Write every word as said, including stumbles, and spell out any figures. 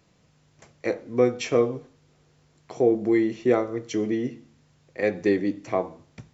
Edmund Cheng Koh Mui Hiang Julie and David Tham